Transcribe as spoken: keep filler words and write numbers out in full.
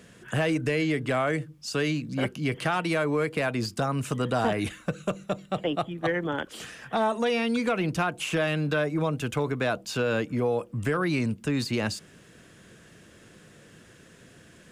Hey, there you go. See, your, your cardio workout is done for the day. Thank you very much. Uh, Leanne, you got in touch and uh, you wanted to talk about uh, your very enthusiastic